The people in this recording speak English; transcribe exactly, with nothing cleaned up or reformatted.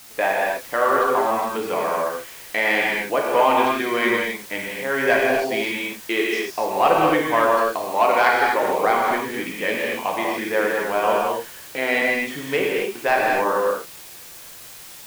that terrorist on Bazaar, and what Bond is doing, and carry that whole scene. It's a lot of moving parts, a lot of actors all around him, Judi Dench obviously there as well, and to make that work,